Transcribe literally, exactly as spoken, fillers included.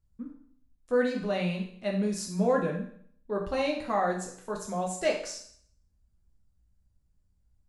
Ferdy Blaine and Moose Morden were playing cards for small stakes.